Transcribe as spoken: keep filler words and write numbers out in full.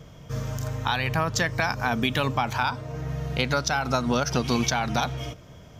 আর এটা হচ্ছে একটা বিটল পাঠা, এটাও চার দাঁত বয়স, নতুন চার দাঁত।